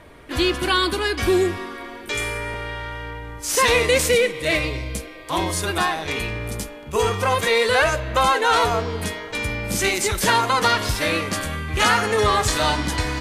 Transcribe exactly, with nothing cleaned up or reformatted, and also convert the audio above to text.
D'y prendre goût, c'est décidé, on se marie pour trouver le bonhomme. C'est sûr que ça va marcher, car nous en sommes